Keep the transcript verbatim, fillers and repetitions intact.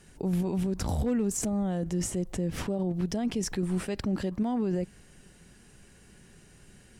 v- votre rôle au sein de cette foire au boudin. Qu'est-ce que vous faites concrètement, vos activités?